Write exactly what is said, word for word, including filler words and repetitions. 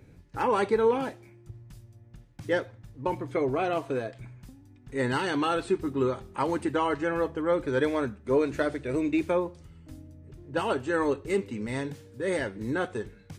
I like it a lot. Yep, bumper fell right off of that. And I am out of super glue. I went to Dollar General up the road because I didn't want to go in traffic to Home Depot. Dollar General empty, man. They have nothing.